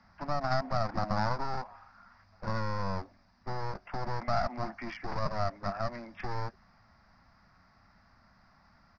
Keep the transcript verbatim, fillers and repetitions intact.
اونم هم برنامه ها رو به طور معمول پیش ببرن و همین که